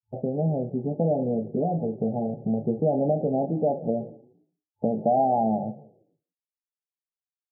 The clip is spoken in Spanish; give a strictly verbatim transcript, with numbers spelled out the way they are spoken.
haciendo ejercicios con la universidad, porque como estoy estudiando matemáticas, pues toca